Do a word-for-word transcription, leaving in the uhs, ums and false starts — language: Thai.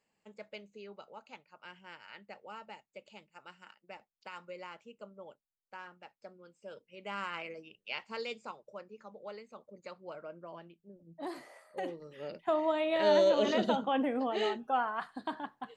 มันจะเป็นฟีลแบบว่าแข่งทำอาหารแต่ว่าแบบจะแข่งทำอาหารแบบตามเวลาที่กำหนดตามแบบจำนวนเสิร์ฟให้ได้อะไรอย่างเงี้ยถ้าเล่นสองคนที่เขาบอกว่าเล่นสองคนจะหัวร้อนๆนิดนึงเออทำไมอ่ะ เออ ทำไมเล่นสองคนถึงหัวร้อนกว่า